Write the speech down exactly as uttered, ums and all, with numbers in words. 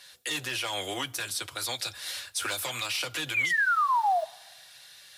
est déjà en route. Elle se présente sous la forme d'un chapelet de mi